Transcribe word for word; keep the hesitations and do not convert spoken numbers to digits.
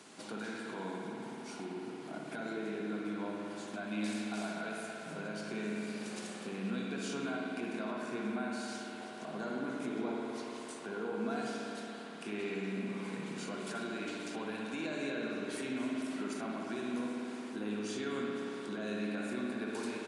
Esto con su alcalde y el amigo Daniel a la cabeza. La verdad es que eh, no hay persona que trabaje más, habrá algunos que igual, pero luego más que eh, su alcalde por el día a día de los vecinos. Lo estamos viendo, la ilusión, la dedicación que te pone